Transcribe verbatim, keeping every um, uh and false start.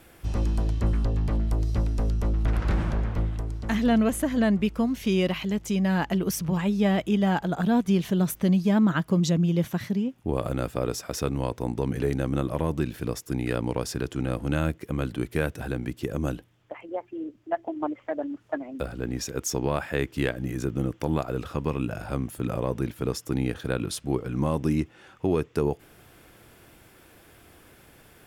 أهلا وسهلا بكم في رحلتنا الأسبوعية إلى الأراضي الفلسطينية. معكم جميل فخري وأنا فارس حسن، وتنضم إلينا من الأراضي الفلسطينية مراسلتنا هناك أمل دويكات. أهلا بك أمل. تحياتي لكم وللسادة المستمعين. أهلا، يسعد صباحك. يعني إذا بدنا نطلع على الخبر الأهم في الأراضي الفلسطينية خلال الأسبوع الماضي هو التوقف